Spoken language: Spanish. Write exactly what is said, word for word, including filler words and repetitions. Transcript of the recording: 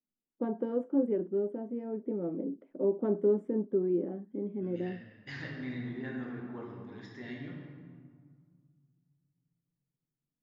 ¿Cuántos conciertos has ido últimamente? ¿O cuántos en tu vida en general? Mira, en mi vida no recuerdo, pero este año